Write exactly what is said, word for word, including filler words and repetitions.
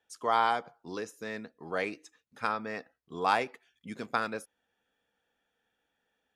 subscribe, listen, rate, comment, like. You can find us